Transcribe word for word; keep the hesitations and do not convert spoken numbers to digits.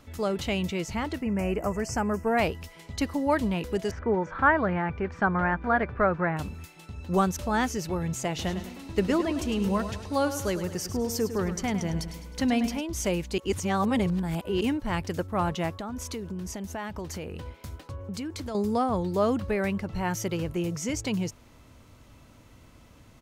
Flow changes had to be made over summer break to coordinate with the school's highly active summer athletic program. Once classes were in session, the building team worked closely with the school superintendent to maintain safety. It's the impact of the project on students and faculty. Due to the low load-bearing capacity of the existing